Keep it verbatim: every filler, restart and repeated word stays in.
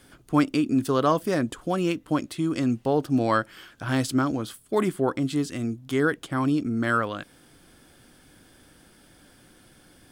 point eight in Philadelphia and twenty-eight point two in Baltimore. The highest amount was forty-four inches in Garrett County, Maryland.